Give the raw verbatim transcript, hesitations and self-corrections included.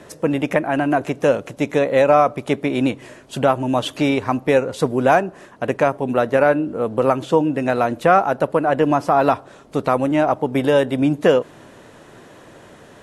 Pendidikan anak-anak kita ketika era P K P ini sudah memasuki hampir sebulan. Adakah pembelajaran berlangsung dengan lancar ataupun ada masalah, terutamanya apabila diminta